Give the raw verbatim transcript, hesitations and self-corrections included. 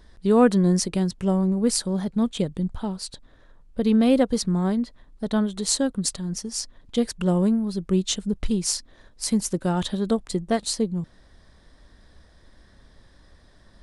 The ordinance against blowing a whistle had not yet been passed, but he made up his mind that under the circumstances Jack's blowing was a breach of the peace, since the guard had adopted that signal.